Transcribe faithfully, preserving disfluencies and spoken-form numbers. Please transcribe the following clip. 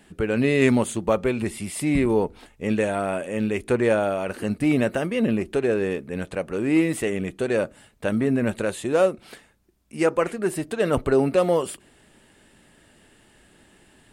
el peronismo, su papel decisivo en la en la historia argentina, también en la historia de, de nuestra provincia y en la historia también de nuestra ciudad. Y a partir de esa historia nos preguntamos